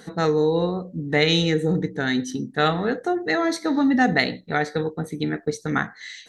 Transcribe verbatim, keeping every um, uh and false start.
Valor bem exorbitante. Então, eu tô, eu acho que eu vou me dar bem. Eu acho que eu vou conseguir me acostumar.